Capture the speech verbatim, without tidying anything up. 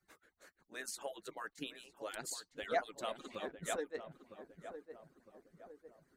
Liz holds a martini glass there yep. on top of the boat. Yep.